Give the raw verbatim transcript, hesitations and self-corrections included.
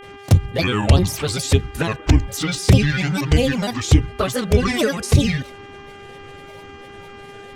There once was a ship that put to sea, and the name of the ship was the Billy O T.